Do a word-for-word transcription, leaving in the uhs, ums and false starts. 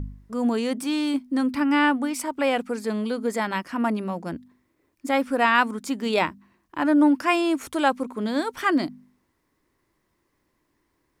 गोमोयो दि नोंथाङा बै साप्लायारफोरजों लोगो जाना खामानि मावगोन, जायफोरा आब्रुथि गैया आरो नंखाय फुथुलाफोरखौनो फानो।